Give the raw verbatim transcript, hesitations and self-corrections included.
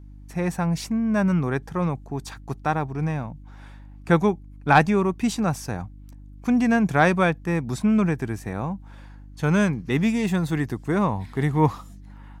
세상 신나는 노래 틀어놓고 자꾸 따라 부르네요. 결국 라디오로 핏이 났어요. 쿤디는 드라이브 할 때 무슨 노래 들으세요? 저는 내비게이션 소리 듣고요. 그리고